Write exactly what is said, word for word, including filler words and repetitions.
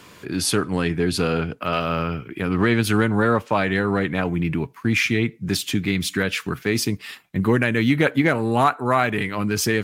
Certainly, there's a uh, you know the Ravens are in rarefied air right now. We need to appreciate this two game stretch we're facing. And Gordon, I know you got you got a lot riding on this A F